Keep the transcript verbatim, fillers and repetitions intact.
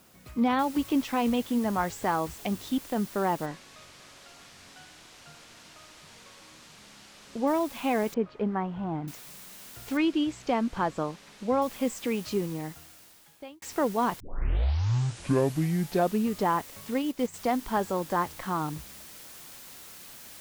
Now we can try making them ourselves and keep them forever. World Heritage in my hand. three D STEM Puzzle, World History Junior. Thanks for watching. w w w dot three d stem puzzle dot com